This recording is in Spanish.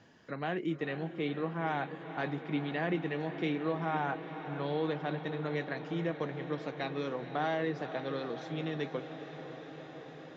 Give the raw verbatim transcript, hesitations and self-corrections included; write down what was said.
mal y tenemos que irlos a, a discriminar y tenemos que irlos a no dejarles tener una vida tranquila, por ejemplo, sacándolo de los bares, sacándolo de los cines, de cualquier